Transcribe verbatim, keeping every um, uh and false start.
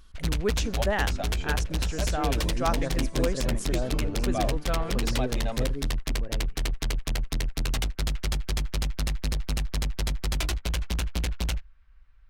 And which of them, asked Mister Salvin, dropping his voice and speaking in quizzical tones.